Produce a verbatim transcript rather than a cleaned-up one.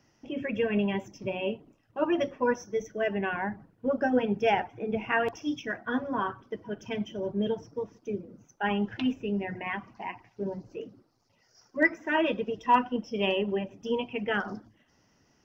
Thank you for joining us today. Over the course of this webinar, we'll go in depth into how a teacher unlocked the potential of middle school students by increasing their math fact fluency. We're excited to be talking today with Dina Kagum,